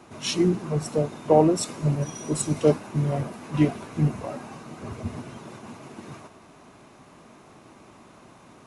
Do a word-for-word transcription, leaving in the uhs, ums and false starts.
She was the tallest woman who suited Mia Duke Empire.